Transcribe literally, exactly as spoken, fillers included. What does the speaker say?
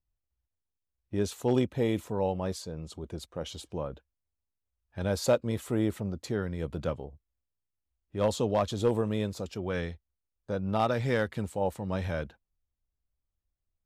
He has fully paid for all my sins with his precious blood, and has set me free from the tyranny of the devil. He also watches over me in such a way that not a hair can fall from my head.